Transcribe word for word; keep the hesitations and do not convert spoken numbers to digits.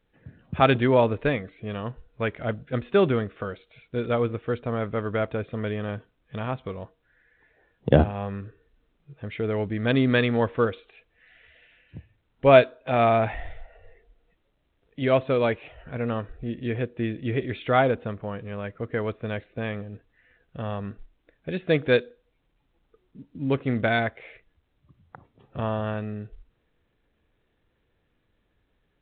how to do all the things, you know. Like I, I'm still doing first. That was the first time I've ever baptized somebody in a in a hospital. Yeah. Um, I'm sure there will be many, many more firsts. But uh, you also like I don't know. You, you hit the you hit your stride at some point, and you're like, okay, what's the next thing? And um, I just think that looking back on